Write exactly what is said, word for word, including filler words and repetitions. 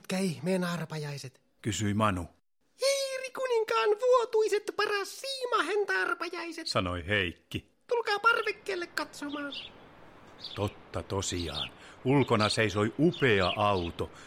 Käy, meidän arpajaiset, kysyi Manu. Hiirikuninkaan vuotuiset paras siimahentarpajaiset, sanoi Heikki. Tulkaa parvekkeelle katsomaan. Totta tosiaan. Ulkona seisoi upea auto,